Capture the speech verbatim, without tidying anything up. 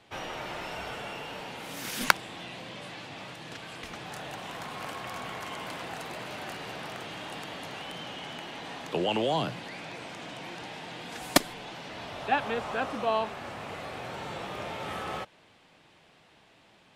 The one one. That missed. That's a ball.